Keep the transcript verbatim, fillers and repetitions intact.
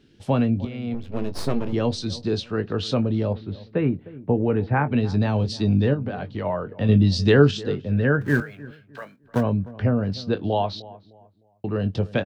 fun and games when it's somebody else's district or somebody else's state. But what has happened is now it's in their backyard and it is their state, and they're hearing from from parents that lost children to fentanyl